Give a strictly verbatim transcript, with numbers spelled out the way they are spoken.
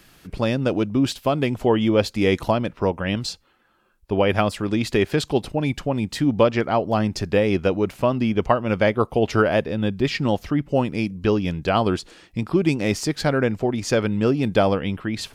plan that would boost funding for U S D A climate programs. The White House released a fiscal twenty twenty-two budget outline today that would fund the Department of Agriculture at an additional three point eight billion dollars, including a six hundred forty-seven million dollars increase